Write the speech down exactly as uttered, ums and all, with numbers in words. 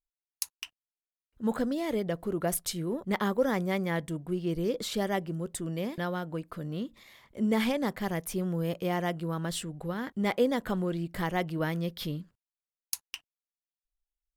Mũkamia arenda kũruga stew na agũra nyanya ndungu igĩrĩ cia rangi mũtune na wa ngoikoni, na hena karati ĩmwe ya rangi wa macungwa na ĩna kamũri ka rangi wa nyeki.